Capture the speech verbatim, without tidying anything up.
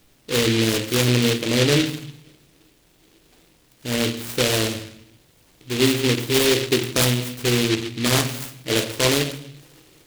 in the animate moment. As uh, the reason it's here is response to mass electronics